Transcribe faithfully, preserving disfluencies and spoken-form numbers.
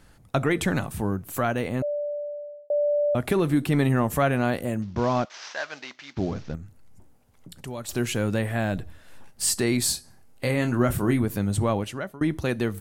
a great turnout for Friday. And uh, Kill a View came in here on Friday night and brought seventy people with them to watch their show. They had Stace and referee with them as well, which referee played their